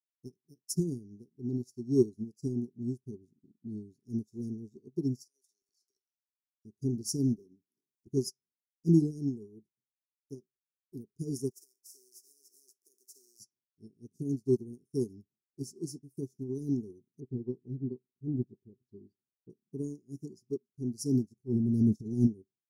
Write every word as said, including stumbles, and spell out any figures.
that, that term that the minister used, and the term that newspapers use, amateur landlords, are a bit insulting, condescending, because any landlord that you know, pays their taxes, has properties, uh, trying to do the right thing, is, is a professional landlord. Okay, but I haven't got hundreds of properties, but, but I, I think it's a bit condescending to call him an amateur landlord.